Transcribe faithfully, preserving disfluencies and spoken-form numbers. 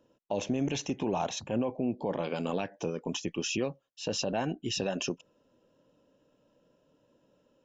Els membres titulars que no concórreguen a l'acte de constitució cessaran i seran substituïts.